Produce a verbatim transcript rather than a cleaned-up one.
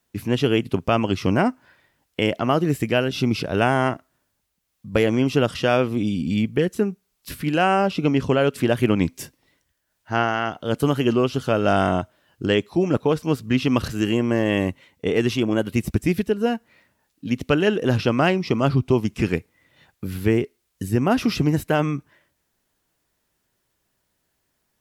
לפני שראיתי אותו בפעם הראשונה, אמרתי לסיגל שמשאלה בימים של עכשיו היא, היא בעצם תפילה שגם יכולה להיות תפילה חילונית. הרצון הכי גדול שלך ל, ליקום, לקוסמוס, בלי שמחזירים איזושהי אמונה דתית ספציפית על זה, להתפלל אל השמיים שמשהו טוב יקרה. וזה משהו שמן הסתם